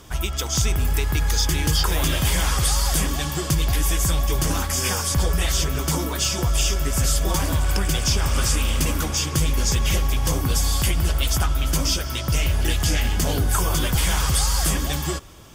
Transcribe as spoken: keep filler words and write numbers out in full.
I hit your city, that nigga still call the cops. Tell them real niggas it's on your blocks. Cops call national guard, sharpshooters and SWAT. Bring the choppers in, negotiators and heavy rollers. Can't nothing stop me from shutting it down. The game over. Call the cops. Tell them real